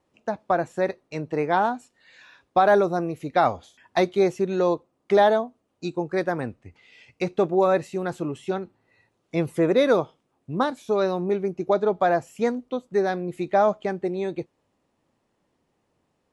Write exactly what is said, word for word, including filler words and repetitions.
para ser entregadas para los damnificados. Hay que decirlo claro y concretamente. Esto pudo haber sido una solución en febrero, marzo de dos mil veinticuatro para cientos de damnificados que han tenido que